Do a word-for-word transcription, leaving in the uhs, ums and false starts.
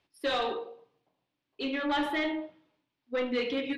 So in your lesson, when they give you